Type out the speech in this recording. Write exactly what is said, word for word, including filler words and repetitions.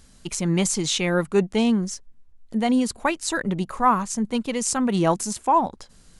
makes him miss his share of good things. Then he is quite certain to be cross and think it is somebody else's fault.